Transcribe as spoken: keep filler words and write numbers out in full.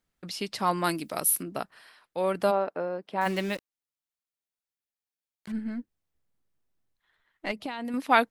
bir şey çalman gibi aslında. Orada e, kendimi Hı hı. E, kendimi farklı